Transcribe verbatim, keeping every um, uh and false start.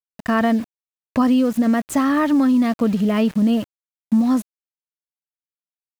कारण परियोजनामा चार महिनाको ढिलाइ हुने म